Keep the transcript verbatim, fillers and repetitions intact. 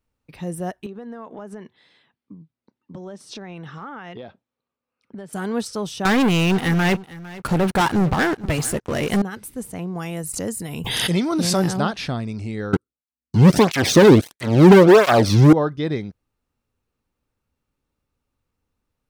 because uh, even though it wasn't blistering hot, yeah. the sun was still shining, and I and I could have gotten burnt, basically. And that's the same way as Disney. And even when the sun's know? not shining here, you think you're safe, and you don't realize you are getting